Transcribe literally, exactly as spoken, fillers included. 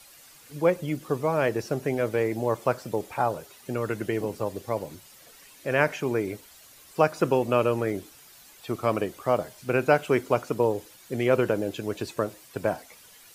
what you provide is something of a more flexible palette in order to be able to solve the problem. And actually, flexible not only to accommodate products, but it's actually flexible in the other dimension, which is front to back.